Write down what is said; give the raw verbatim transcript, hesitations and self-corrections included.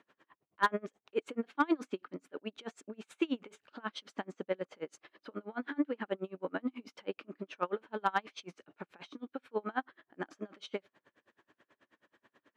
And it's in the final sequence that we just we see this clash of sensibilities. So on the one hand, we have a new woman who's taken control of her life. She's a professional performer, and that's another shift.